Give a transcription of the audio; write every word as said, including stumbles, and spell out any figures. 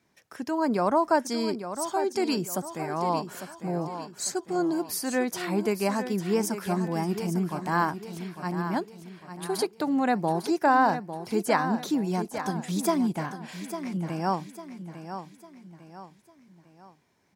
그동안 여러 가지 그동안 여러 설들이 가지 있었대요. 설들이 있었대요. 뭐 수분 흡수를 잘 되게 하기 위해서 그런 모양이 되는 거다. 아니면 초식 동물의 먹이가 되지 않기 위한 어떤 위장이다. 근데요.